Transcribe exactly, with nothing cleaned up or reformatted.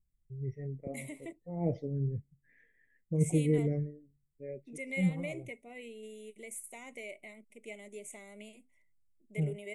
mi sembra per caso, quindi manco Sì, no, quella mi è eccezionale. generalmente poi l'estate è anche piena di esami Mm. dell'università